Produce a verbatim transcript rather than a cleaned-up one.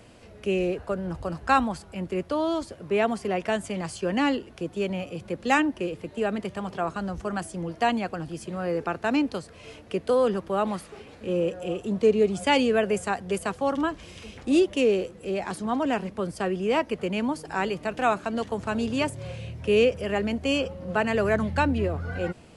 que con, nos conozcamos entre todos, veamos el alcance nacional que tiene este plan, que efectivamente estamos trabajando en forma simultánea con los diecinueve departamentos, que todos lo podamos eh, eh, interiorizar y ver de esa, de esa forma, y que eh, asumamos la responsabilidad que tenemos al estar trabajando con familias que realmente van a lograr un cambio en